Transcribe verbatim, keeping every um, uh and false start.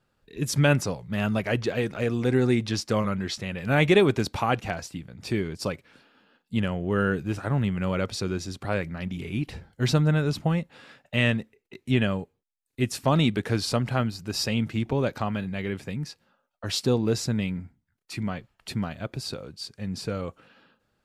It's mental, man. Like I, I, I literally just don't understand it. And I get it with this podcast even too. It's like, you know, we're this, I don't even know what episode this is, probably like ninety-eight or something at this point. And, you know, it's funny because sometimes the same people that comment negative things are still listening to my, to my episodes. And so